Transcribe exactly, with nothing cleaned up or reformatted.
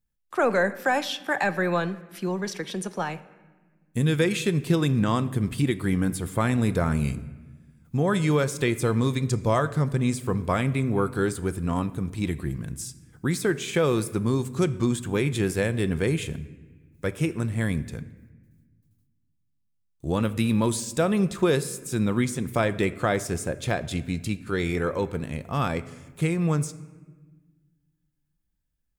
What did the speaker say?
Kroger, fresh for everyone. Fuel restrictions apply. Innovation-killing non-compete agreements are finally dying. More U S states are moving to bar companies from binding workers with non-compete agreements. Research shows the move could boost wages and innovation. By Caitlin Harrington. One of the most stunning twists in the recent five-day crisis at ChatGPT creator OpenAI came when...